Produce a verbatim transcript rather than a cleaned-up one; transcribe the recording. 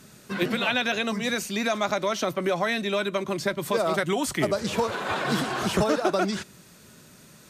Ich bin einer der renommiertesten Liedermacher Deutschlands. Bei mir heulen die Leute beim Konzert, bevor ja, das Konzert losgeht. Aber ich heule, ich, ich heule aber nicht.